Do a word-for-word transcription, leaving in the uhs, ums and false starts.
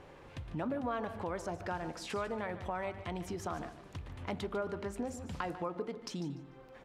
Number one, of course, I've got an extraordinary partner, and it's Susanna. And to grow the business, I work with a team.